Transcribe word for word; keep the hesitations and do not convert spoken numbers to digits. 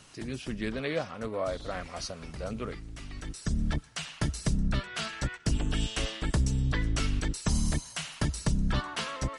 idiin soo jeedinaya anigoo ah Ibraahim Xasan Daanduray.